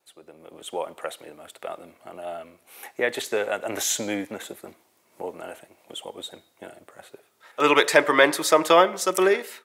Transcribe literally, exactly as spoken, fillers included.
With them, it was what impressed me the most about them, and um, yeah, just the and the smoothness of them more than anything was what was, you know, impressive. A little bit temperamental sometimes, I believe.